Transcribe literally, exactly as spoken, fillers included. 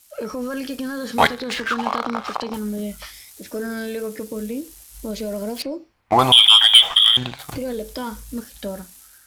Έχω βάλει και εκείνα τα σηματάκια στο που είναι τα άτομα και αυτά για να με ευκολύνουν λίγο πιο πολύ. Πόση ώρα γράφω? Τρία λεπτά μέχρι τώρα.